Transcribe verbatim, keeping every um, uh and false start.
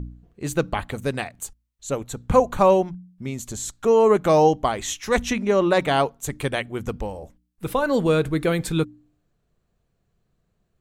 is the back of the net. So to poke home means to score a goal by stretching your leg out to connect with the ball. The final word we're going to look